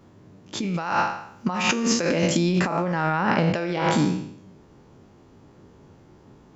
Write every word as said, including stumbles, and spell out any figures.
Kimbap Mushroom Spaghetti Carbonara and Teriyaki